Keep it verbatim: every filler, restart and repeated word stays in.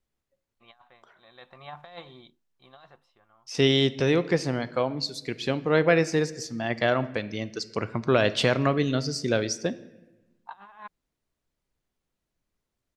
Tenía fe, le, le tenía fe y, y no decepcionó. Sí, te digo que se me acabó mi suscripción, pero hay varias series que se me quedaron pendientes. Por ejemplo, la de Chernobyl, no sé si la viste. Ah,